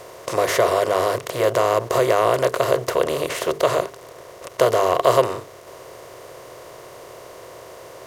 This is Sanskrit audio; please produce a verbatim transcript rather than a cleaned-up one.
श्मशानात् यदा भयानकः ध्वनिः श्रुतः तदा अहं